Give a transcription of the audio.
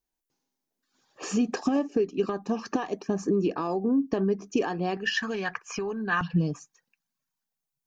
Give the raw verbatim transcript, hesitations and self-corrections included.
Sie träufelt ihrer Tochter etwas in die Augen, damit die allergische Reaktion nachlässt.